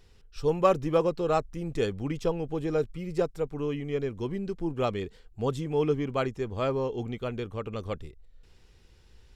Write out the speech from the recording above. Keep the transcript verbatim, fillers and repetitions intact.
সোমবার দিবাগত রাত তিনটায় বুড়িচং উপজেলার পীরযাত্রা পুর ইউনিয়নের গোবিন্দপুর গ্রামের মজি মৌলভীর বাড়িতে ভয়াবহ অগ্নিকাণ্ডের ঘটনা ঘটে